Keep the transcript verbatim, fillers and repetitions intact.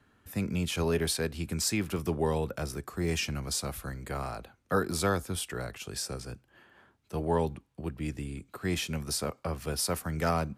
I think Nietzsche later said he conceived of the world as the creation of a suffering God. Or Zarathustra actually says it. The world would be the creation of the su- of a suffering God